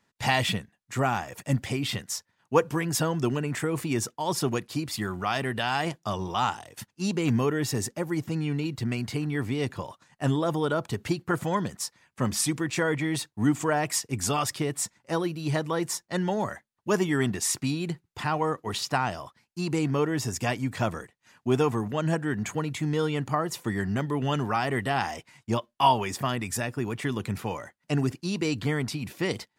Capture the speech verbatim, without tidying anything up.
Passion, drive, and patience. What brings home the winning trophy is also what keeps your ride or die alive. eBay Motors has everything you need to maintain your vehicle and level it up to peak performance, from superchargers, roof racks, exhaust kits, L E D headlights, and more. Whether you're into speed, power, or style, eBay Motors has got you covered. With over one hundred twenty-two million parts for your number one ride or die, you'll always find exactly what you're looking for. And with eBay Guaranteed Fit,